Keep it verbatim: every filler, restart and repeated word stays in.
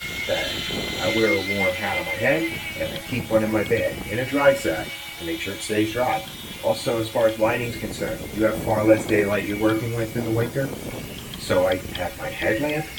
I wear a warm hat on my head, and I keep one in my bed, in a dry sack, to make sure it stays dry. Also, as far as lighting is concerned, you have far less daylight you're working with in the winter, so I have my headlamp